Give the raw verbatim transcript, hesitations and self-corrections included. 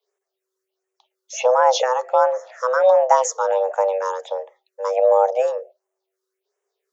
شما اشاره کن هممون دست بالا میکنیم براتون. مگه مردیم؟